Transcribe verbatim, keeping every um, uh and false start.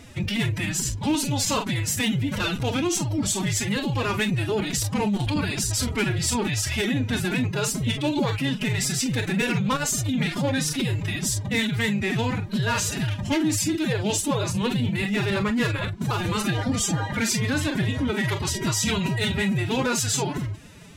En clientes, Cosmo Sapiens te invita al poderoso curso diseñado para vendedores, promotores, supervisores, gerentes de ventas y todo aquel que necesite tener más y mejores clientes. El Vendedor Láser. Jueves siete de agosto a las nueve y media de la mañana. Además del curso, recibirás la película de capacitación El Vendedor Asesor.